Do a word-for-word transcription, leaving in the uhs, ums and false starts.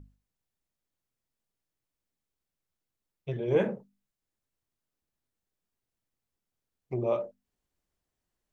الايه؟ لا.